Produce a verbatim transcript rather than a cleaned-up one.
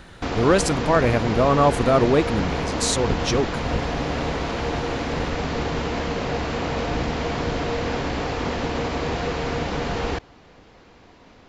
The rest of the party haven't gone off without awakening me as a sort of joke.